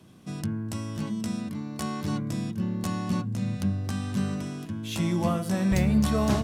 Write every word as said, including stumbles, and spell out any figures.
She was an angel